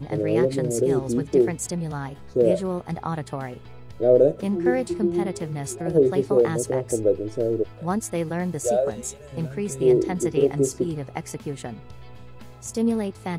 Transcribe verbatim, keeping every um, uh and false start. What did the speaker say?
and reaction skills with different stimuli, visual and auditory. Encourage competitiveness through the playful aspects. Once they learn the sequence, increase the intensity and speed of execution. Stimulate fantasy.